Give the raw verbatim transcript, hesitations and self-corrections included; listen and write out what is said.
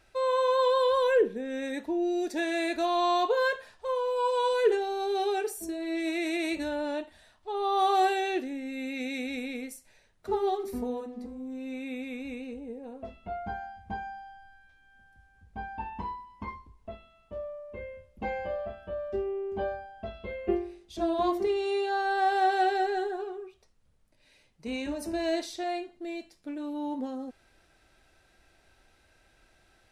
Alle gute Gaben, aller Segen, all dies kommt von dir. Schau auf die Erde, die uns beschenkt mit Blumen.